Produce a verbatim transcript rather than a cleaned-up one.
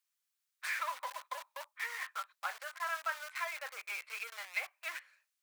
완전 사랑받는 사위가 되게 되겠는데?